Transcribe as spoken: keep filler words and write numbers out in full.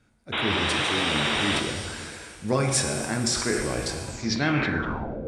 According to Julian Wikipedia, writer and scriptwriter, he's now